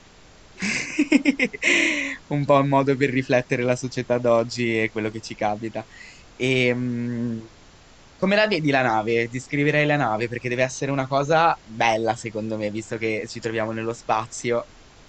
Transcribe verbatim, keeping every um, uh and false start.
Un po' un modo per riflettere la società d'oggi e quello che ci capita. E, mh, come la vedi la nave? Descriverei la nave perché deve essere una cosa bella, secondo me, visto che ci troviamo nello spazio.